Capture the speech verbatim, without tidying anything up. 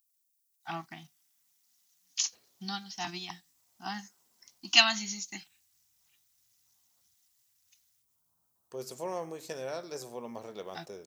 Ok. No lo sabía. Ah, ¿y qué más hiciste? Pues de forma muy general, eso fue lo más relevante